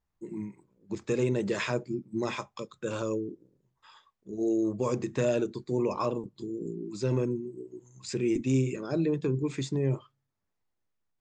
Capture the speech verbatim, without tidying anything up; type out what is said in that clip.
قلت لي نجاحات ما حققتها، وبعد ثالث وطول وعرض وزمن و3 دي يا معلم، انت بتقول في شنو؟